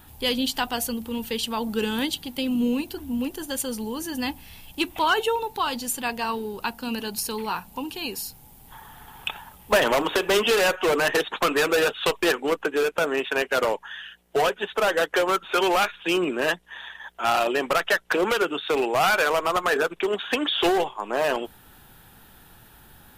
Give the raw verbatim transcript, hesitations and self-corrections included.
E a gente está passando por um festival grande, que tem muito, muitas dessas luzes, né? E pode ou não pode estragar o, a câmera do celular? Como que é isso? Bem, vamos ser bem direto, né? Respondendo aí a sua pergunta diretamente, né, Carol? Pode estragar a câmera do celular, sim, né? Ah, lembrar que a câmera do celular, ela nada mais é do que um sensor, né? Um